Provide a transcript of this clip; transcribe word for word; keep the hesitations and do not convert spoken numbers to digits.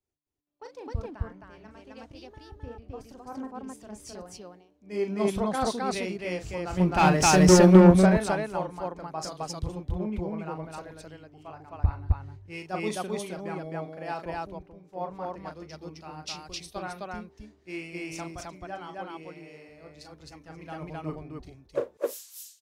Quanto è importante, Quanto è importante la materia prima per il vostro format di ristorazione? Nel nostro, Nel nostro caso direi che è fondamentale, essendo, essendo un mozzarella, un format basato su un prodotto unico come la mozzarella di Campana. E da questo, da questo noi abbiamo creato, creato appunto un format che ad oggi conta cinque ristoranti e siamo partiti da Napoli e oggi siamo presenti a Milano con due punti.